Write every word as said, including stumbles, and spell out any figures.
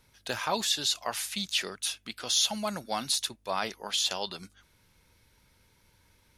The houses are featured because someone wants to buy or sell them.